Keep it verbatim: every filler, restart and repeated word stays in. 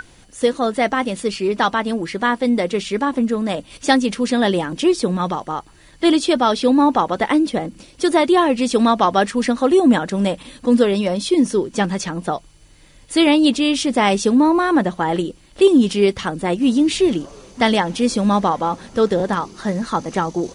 随后在八点四十到八点五十八分的这十八分钟内，相继出生了两只熊猫宝宝。为了确保熊猫宝宝的安全，就在第二只熊猫宝宝出生后六秒钟内，工作人员迅速将它抢走。虽然一只是在熊猫妈妈的怀里，另一只躺在育婴室里，但两只熊猫宝宝都得到很好的照顾。